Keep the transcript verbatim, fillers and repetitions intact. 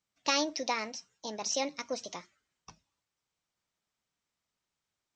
Time to Dance en versión acústica.